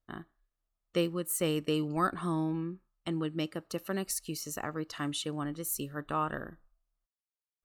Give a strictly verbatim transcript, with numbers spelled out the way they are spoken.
Uh, they would say they weren't home and would make up different excuses every time she wanted to see her daughter.